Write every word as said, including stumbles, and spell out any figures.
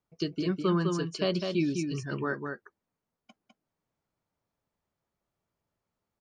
The influence of Ted Hughes in her work.